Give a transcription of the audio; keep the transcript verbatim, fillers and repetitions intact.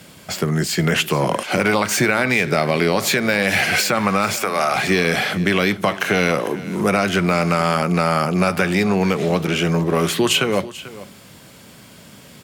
Nastavnici nešto relaksiranije davali ocjene. Sama nastava je bila ipak rađena na, na, na daljinu u određenom broju slučajeva.